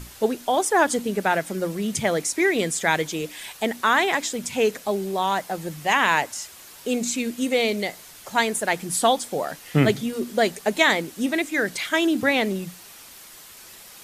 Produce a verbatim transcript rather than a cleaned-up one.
But we also have to think about it from the retail experience strategy. And I actually take a lot of that into even clients that I consult for. Hmm. Like you, like, again, even if you're a tiny brand, you